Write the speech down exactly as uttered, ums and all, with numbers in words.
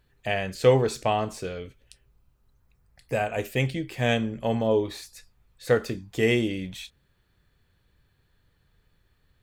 and so responsive that I think you can almost start to gauge